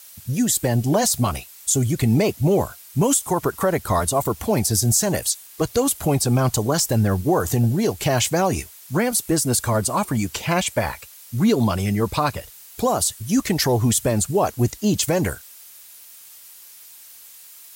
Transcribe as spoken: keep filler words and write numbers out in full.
You spend less money, so you can make more. Most corporate credit cards offer points as incentives, but those points amount to less than their worth in real cash value. Ramps business cards offer you cash back, real money in your pocket. Plus, you control who spends what with each vendor.